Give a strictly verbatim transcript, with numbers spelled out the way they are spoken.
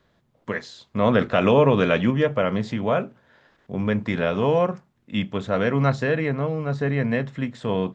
pues, ¿no? Del calor o de la lluvia, para mí es igual. Un ventilador y pues a ver una serie, ¿no? Una serie en Netflix o